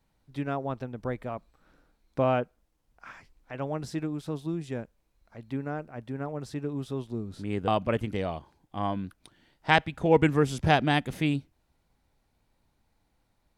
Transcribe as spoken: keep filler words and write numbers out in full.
do not want them to break up. But I, I don't want to see the Usos lose yet. I do not. I do not want to see the Usos lose. Me either. Uh, but I think they are. Um, Happy Corbin versus Pat McAfee.